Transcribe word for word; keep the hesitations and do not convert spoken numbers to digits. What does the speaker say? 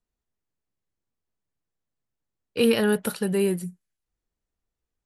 ايه الألوان التقليدية دي؟